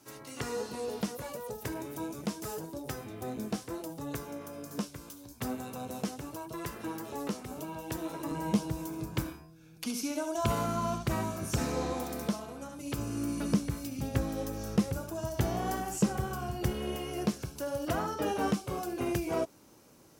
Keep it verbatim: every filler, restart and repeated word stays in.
Quisiera una canción para un amigo que no puede salir de la melancolía.